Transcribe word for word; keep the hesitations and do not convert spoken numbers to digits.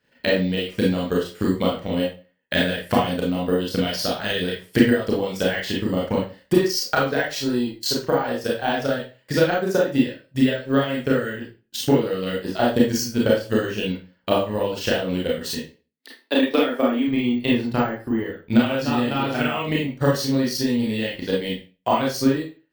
and make the numbers prove my point, and then find the numbers to my side, like figure out the ones that actually prove my point. This, I was actually surprised that as I, because I have this idea, the running third, spoiler alert, is I think this is the best version of Aroldis Chapman we've ever seen. And to clarify, you mean in his entire career? Not as a Yankee. I don't mean personally seeing in the Yankees. I mean, honestly,